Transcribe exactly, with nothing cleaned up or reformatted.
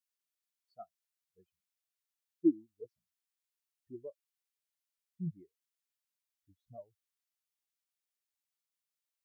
Sight, vision. Two, listen. To look. To hear. To smell.